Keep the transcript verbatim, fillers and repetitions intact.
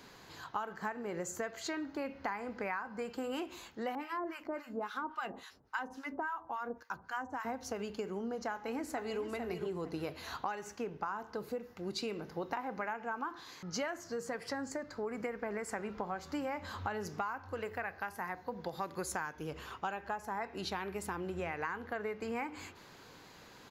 और घर में रिसेप्शन के टाइम पे आप देखेंगे लहंगा लेकर यहाँ पर अस्मिता और अक्का साहब सभी के रूम में जाते हैं, सभी रूम में नहीं होती है और इसके बाद तो फिर पूछिए मत, होता है बड़ा ड्रामा। जस्ट रिसेप्शन से थोड़ी देर पहले सभी पहुँचती है और इस बात को लेकर अक्का साहब को बहुत गुस्सा आती है और अक्का साहब ईशान के सामने ये ऐलान कर देती हैं